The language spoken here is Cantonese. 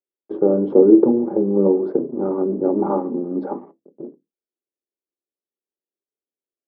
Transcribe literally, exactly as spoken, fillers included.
上水東慶路食晏飲下午茶